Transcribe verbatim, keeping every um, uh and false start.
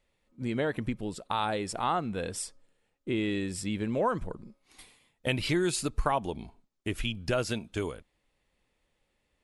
the American people's eyes on this is even more important. And here's the problem if he doesn't do it.